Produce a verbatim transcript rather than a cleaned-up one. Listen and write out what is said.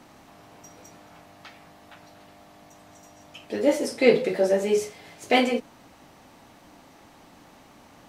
So this is good because as he's spending